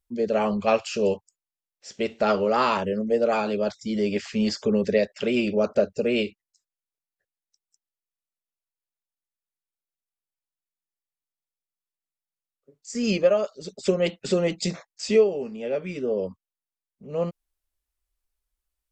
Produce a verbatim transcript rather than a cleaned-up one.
vedrà un calcio spettacolare, non vedrà le partite che finiscono tre a tre, quattro a tre. Sì, però s- sono, sono eccezioni, hai capito? Non,